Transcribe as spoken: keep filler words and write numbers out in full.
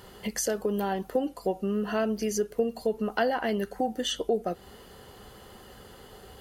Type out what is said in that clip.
hexagonalen Punktgruppen haben diese Punktgruppen alle eine kubische Oberfläche.